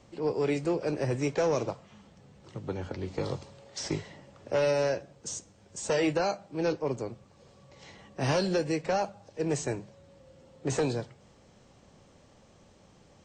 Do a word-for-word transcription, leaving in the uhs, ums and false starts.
وأريد أن أهديك وردة. ربنا يخليك يا رب. سي. آه سعيدة من الأردن، هل لديك إم إس إن ماسنجر؟